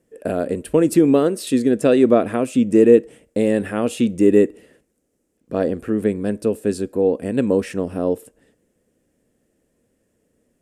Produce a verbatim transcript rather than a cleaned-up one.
uh, in twenty-two months. She's going to tell you about how she did it and how she did it by improving mental, physical, and emotional health.